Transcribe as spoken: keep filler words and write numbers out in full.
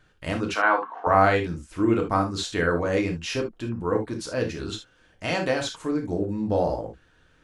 and the child cried and threw it upon the stairway and chipped and broke its edges, and asked for the golden ball.